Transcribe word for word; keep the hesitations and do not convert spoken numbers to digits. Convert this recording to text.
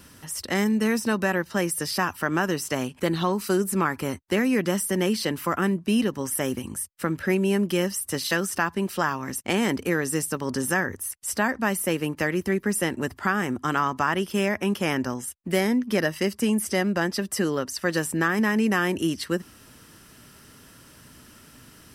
And there's no better place to shop for Mother's Day than Whole Foods Market. They're your destination for unbeatable savings. From premium gifts to show-stopping flowers and irresistible desserts. Start by saving thirty-three percent with Prime on all body care and candles. Then get a fifteen-stem bunch of tulips for just nine ninety-nine each with